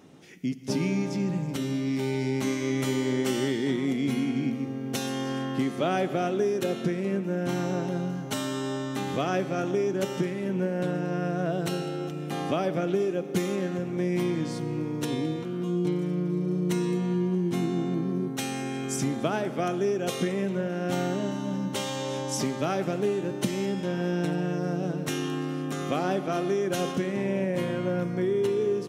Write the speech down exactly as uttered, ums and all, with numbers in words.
te direi que vai valer a pena, vai valer a pena, vai valer a pena mesmo. Se vai valer a pena, se vai valer a pena, vai valer a pena mesmo.